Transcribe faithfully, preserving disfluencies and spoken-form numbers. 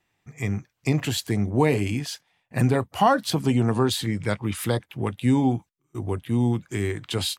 in interesting ways. And there are parts of the university that reflect what you what you uh, just